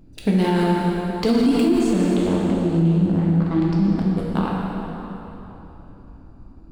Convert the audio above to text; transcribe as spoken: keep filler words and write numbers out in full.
For now, don't be concerned about the meaning and content of the thought.